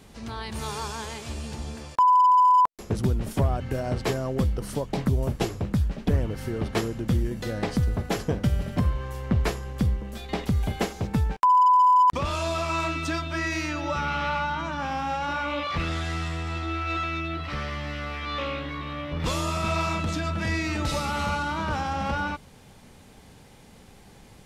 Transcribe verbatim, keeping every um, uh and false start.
My mind. It's when the fire dies down, what the fuck you going through? Damn, it feels good to be a gangster. Born to be wild. Born to be wild.